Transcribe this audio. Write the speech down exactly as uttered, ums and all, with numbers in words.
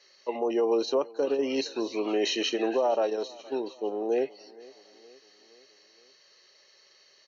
Umuyobozi w'Akarere yisuzumishije indwara yasuzumwe